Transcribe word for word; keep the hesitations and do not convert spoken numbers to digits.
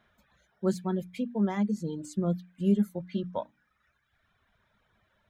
was one of People magazine's most beautiful people.